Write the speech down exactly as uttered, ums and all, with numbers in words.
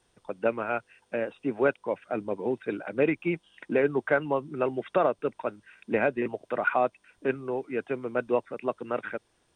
قدمها ستيف ويتكوف المبعوث الأمريكي، لأنه كان من المفترض طبقا لهذه المقترحات أنه يتم مد وقف إطلاق النار